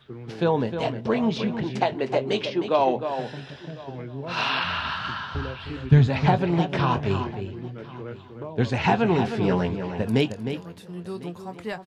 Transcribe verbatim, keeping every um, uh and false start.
fulfillment, that brings you contentment, that makes you go, there's a heavenly copy. There's a heavenly feeling that makes